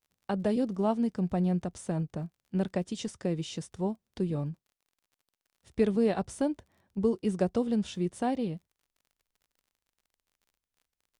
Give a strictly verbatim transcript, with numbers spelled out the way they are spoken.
Отдает главный компонент абсента – наркотическое вещество туйон. Впервые абсент был изготовлен в Швейцарии